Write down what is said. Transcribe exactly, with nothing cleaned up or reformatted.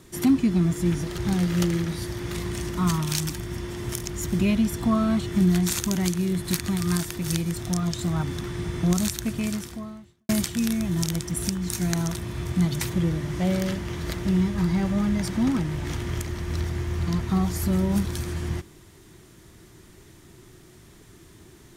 Stem cucumber seeds I use um, spaghetti squash, and that's what I use to plant my spaghetti squash. So I bought a spaghetti squash last year, and I let the seeds dry out, and I just put it in a bag, and I have one that's going now. I also